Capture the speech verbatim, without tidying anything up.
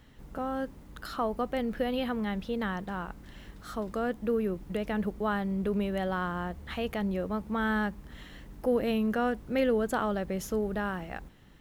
ก็เขาก็เป็นเพื่อนที่ทำงานพี่นัทอ่ะเขาก็ดูอยู่ด้วยกันทุกวันดูมีเวลาให้กันเยอะมากๆกูเองก็ไม่รู้ว่าจะเอาอะไรไปสู้ได้อ่ะ